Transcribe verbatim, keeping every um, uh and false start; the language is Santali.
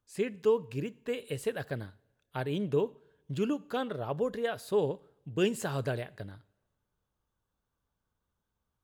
ᱥᱤᱴ ᱫᱚ ᱜᱤᱨᱤᱡ ᱛᱮ ᱮᱥᱮᱫ ᱟᱠᱟᱱᱟ ᱟᱨ ᱤᱧ ᱫᱚ ᱡᱩᱞᱩᱜ ᱠᱟᱱ ᱨᱟᱵᱚᱴ ᱨᱮᱭᱟᱜ ᱥᱚ ᱵᱟᱹᱧ ᱥᱟᱦᱟᱣ ᱫᱟᱲᱮᱭᱟᱜ ᱠᱟᱱᱟ ᱾